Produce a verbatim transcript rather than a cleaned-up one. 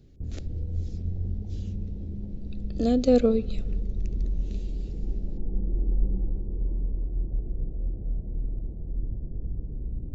на дороге.